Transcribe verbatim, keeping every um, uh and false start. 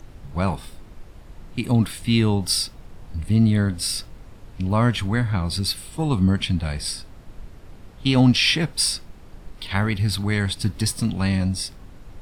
wealth. He owned fields and vineyards and large warehouses full of merchandise. He owned ships, carried his wares to distant lands,